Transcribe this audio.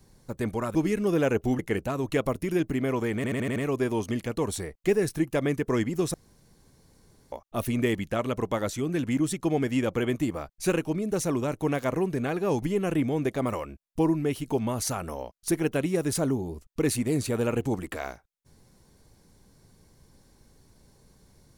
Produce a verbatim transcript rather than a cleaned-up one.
La temporada. Gobierno de la República ha decretado que a partir del primero de enero de dos mil catorce queda estrictamente prohibido a fin de evitar la propagación del virus y como medida preventiva, se recomienda saludar con agarrón de nalga o bien arrimón de camarón. Por un México más sano. Secretaría de Salud. Presidencia de la República.